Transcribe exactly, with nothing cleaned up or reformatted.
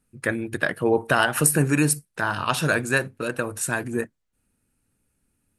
كان بتاع هو بتاع فاست اند فيريوس بتاع عشر اجزاء دلوقتي او تسع اجزاء.